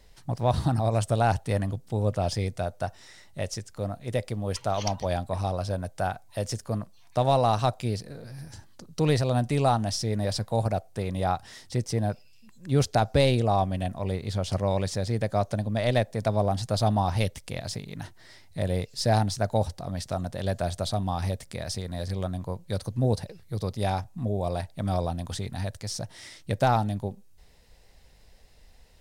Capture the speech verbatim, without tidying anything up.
Mutta vauvanaolasta lähtien niin kun puhutaan siitä, että et sit kun itsekin muistaa oman pojan kohdalla sen, että et sit kun tavallaan haki, tuli sellainen tilanne siinä, jossa kohdattiin ja sitten siinä just tämä peilaaminen oli isossa roolissa ja siitä kautta niin kun me elettiin tavallaan sitä samaa hetkeä siinä. Eli sehän sitä kohtaamista on, että eletään sitä samaa hetkeä siinä ja silloin niin kun jotkut muut jutut jää muualle ja me ollaan niin kun siinä hetkessä. Ja tämä on niin kun